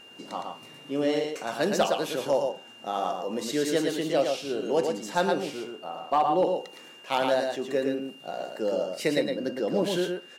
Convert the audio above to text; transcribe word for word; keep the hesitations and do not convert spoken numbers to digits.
啊，因为啊很早的时候啊，我们西游仙的宣教士罗景参牧师啊巴布洛，他呢就跟呃葛现在你们的葛牧师